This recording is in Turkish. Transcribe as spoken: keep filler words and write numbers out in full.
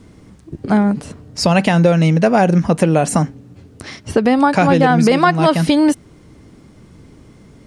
Evet. Sonra kendi örneğimi de verdim hatırlarsan. İşte benim aklıma gel benim aklıma film